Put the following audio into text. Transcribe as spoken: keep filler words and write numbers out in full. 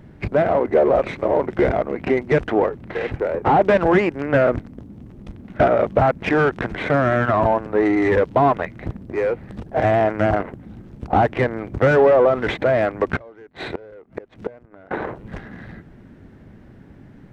Now we got a lot of snow on the ground. We can't get to work. That's right. I've been reading uh, uh, about your concern on the uh, bombing. Yes. And uh, I can very well understand because it's uh, it's been uh,